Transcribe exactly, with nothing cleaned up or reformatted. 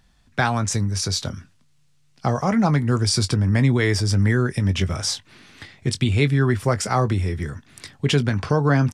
balancing the system. Our autonomic nervous system in many ways is a mirror image of us. Its behavior reflects our behavior, which has been programmed